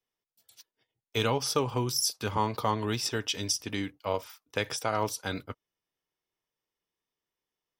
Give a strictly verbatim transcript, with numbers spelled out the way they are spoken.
It also hosts the Hong Kong Research Institute of Textiles and Apparel.